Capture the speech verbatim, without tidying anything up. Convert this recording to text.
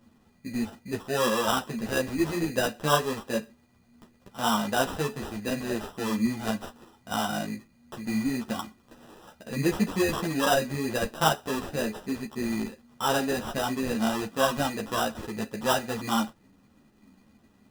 this, this will happen because usually that tells us that uh, that surface is dangerous for humans uh, to be used on. In this situation, what I do is I cut those heads physically out of the assembly and I reprogram the drive so that the drive does not